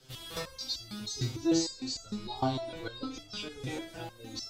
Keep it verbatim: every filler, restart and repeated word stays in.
So you can see this is the line that we're looking through here, and these